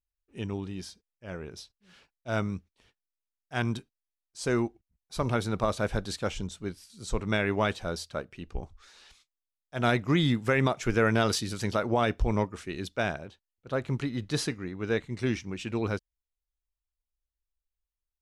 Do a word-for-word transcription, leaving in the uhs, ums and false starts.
in all these areas. Um, and so sometimes in the past I've had discussions with the sort of Mary Whitehouse type people, and I agree very much with their analyses of things like why pornography is bad, but I completely disagree with their conclusion, which it all has